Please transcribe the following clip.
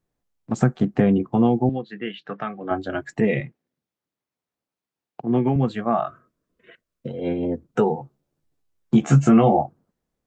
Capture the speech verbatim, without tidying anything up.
まあ、さっき言ったように、このご文字で一単語なんじゃなくて、このご文字は、えーっと、いつつつの